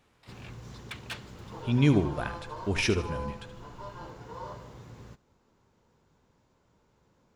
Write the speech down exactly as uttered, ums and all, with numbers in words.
He knew all that, or should have known it.